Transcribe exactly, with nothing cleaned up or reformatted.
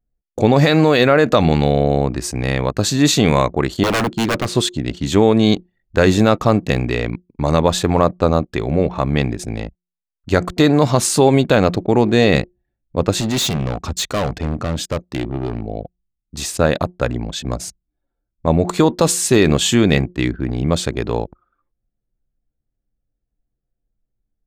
この辺の得られたものですね、私自身はこれヒエラルキー型組織で非常に大事な観点で学ばしてもらったなって思う反面ですね、逆転の発想みたいなところで私自身の価値観を転換したっていう部分も実際あったりもします。まあ、目標達成の執念っていうふうに言いましたけど、